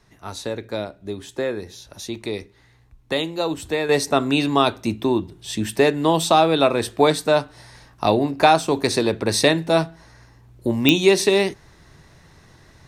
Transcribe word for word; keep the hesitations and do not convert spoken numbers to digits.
acerca de ustedes. Así que tenga usted esta misma actitud. Si usted no sabe la respuesta a un caso que se le presenta, humíllese